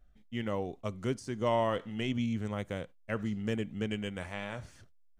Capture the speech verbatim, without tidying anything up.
you know, a good cigar, maybe even like a every minute, minute and a half.